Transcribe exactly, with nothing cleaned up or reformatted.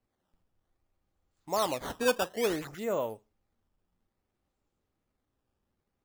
Мама, кто такое сделал?